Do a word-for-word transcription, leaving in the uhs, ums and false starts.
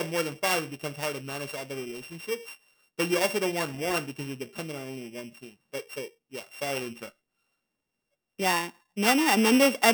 more than five, it becomes hard to manage all the relationships. But you also don't want one because you're dependent on only one team. But so, yeah, sorry to interrupt. Yeah. No, no, and then there's